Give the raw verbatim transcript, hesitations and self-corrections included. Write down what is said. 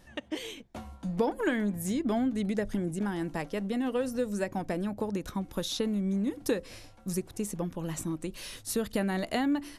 Bon lundi, bon début d'après-midi, Marianne Paquette. Bien heureuse de vous accompagner au cours des trente prochaines minutes. Vous écoutez C'est bon pour la santé sur Canal M.